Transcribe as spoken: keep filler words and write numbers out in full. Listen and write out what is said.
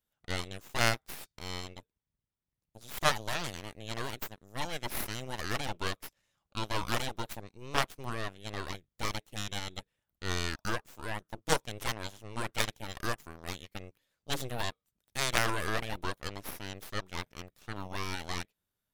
and it sucks, and you start learning it, you know, it's really the same with audiobooks, although audiobooks are much more of, you know, like dedicated uh, art for, like the book in general is more dedicated art for, right? You can listen to a eight hour audiobook on the same subject and come away, like,